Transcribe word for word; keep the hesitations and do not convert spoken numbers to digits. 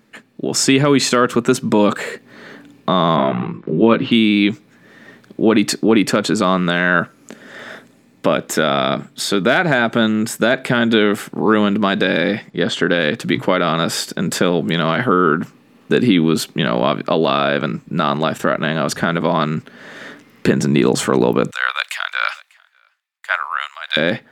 we'll see how he starts with this book. Um, what he, what he, t- what he touches on there. But, uh, so that happened. That kind of ruined my day yesterday, to be quite honest, until, you know, I heard that he was, you know, alive and non-life threatening. I was kind of on pins and needles for a little bit there. That kind of, kind of ruined my day.